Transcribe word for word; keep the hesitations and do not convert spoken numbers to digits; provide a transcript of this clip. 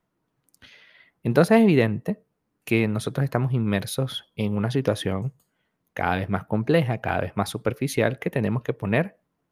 Entonces es evidente que nosotros estamos inmersos en una situación cada vez más compleja, cada vez más superficial, que tenemos que poner